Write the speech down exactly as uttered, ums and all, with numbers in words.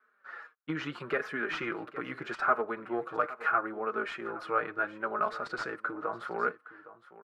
Usually you can get through the shield, but you could just have a Windwalker like carry one of those shields, right, and then no one else has to save cooldowns for it.